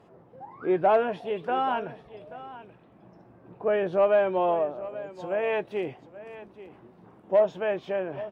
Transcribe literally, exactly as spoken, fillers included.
I današnji dan koji zovemo Sveti, posvećen